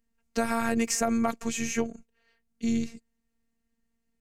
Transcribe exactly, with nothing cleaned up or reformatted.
der har han ikke samme magtposition i